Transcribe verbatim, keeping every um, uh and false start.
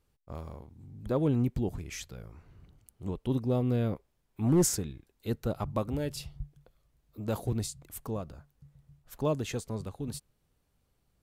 довольно неплохо, я считаю. Вот, тут главная мысль – это обогнать доходность вклада. Вклада сейчас у нас доходность